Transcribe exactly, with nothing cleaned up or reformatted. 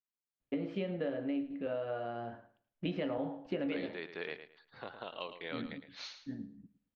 原先的那个李显龙见了面对的。对对，OK OK，嗯嗯。